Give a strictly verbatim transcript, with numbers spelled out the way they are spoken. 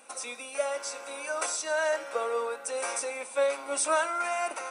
To the edge of the ocean, borrow a dip till your fingers run red.